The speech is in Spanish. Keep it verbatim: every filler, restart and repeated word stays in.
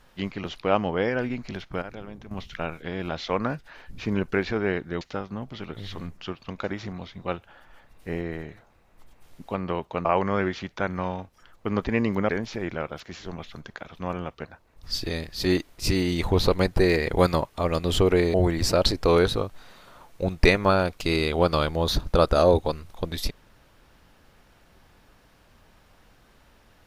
alguien que los pueda mover, alguien que les pueda realmente mostrar eh, la zona sin el precio de, de estas, ¿no? Pues Ujú. son, son, son carísimos. Igual, eh, cuando, cuando va uno de visita no, pues no tiene ninguna presencia y la verdad es que sí son bastante caros, no valen la pena. Sí, sí, sí, justamente, bueno, hablando sobre movilizarse y todo eso, un tema que, bueno, hemos tratado con, con distintos